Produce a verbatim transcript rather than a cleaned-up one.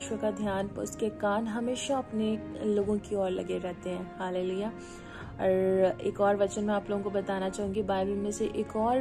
ईश्वर का ध्यान, उसके कान हमेशा अपने लोगों की ओर लगे रहते हैं। हालेलुया। और एक और वचन मैं आप लोगों को बताना चाहूँगी बाइबल में से, एक और